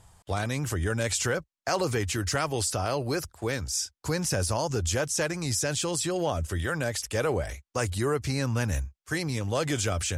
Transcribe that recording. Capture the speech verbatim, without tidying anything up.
Planning for your next trip? Elevate your travel style with Quince. Quince has all the jet-setting essentials you'll want for your next getaway, like European linen, premium luggage options,